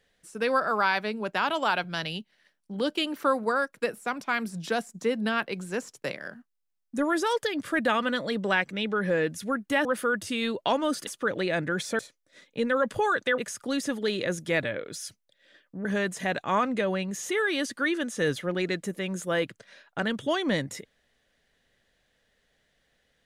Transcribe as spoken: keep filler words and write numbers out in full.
So they were arriving without a lot of money, looking for work that sometimes just did not exist there. The resulting predominantly black neighborhoods were referred to almost desperately underserved. In the report, they were exclusively as ghettos. Neighborhoods had ongoing serious grievances related to things like unemployment,